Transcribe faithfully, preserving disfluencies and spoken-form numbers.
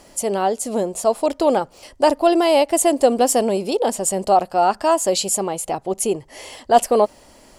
se înalți vânt sau furtună. Dar culmea e că se întâmplă să nu-i vină să se întoarcă acasă și să mai stea puțin. L-ați cunoscut